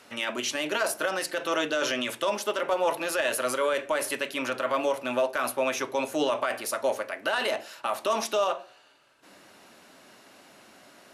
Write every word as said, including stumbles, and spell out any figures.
Необычная игра, странность которой даже не в том, что тропоморфный заяц разрывает пасти таким же тропоморфным волкам с помощью кунг-фу, лопат, тесаков и так далее, а в том, что...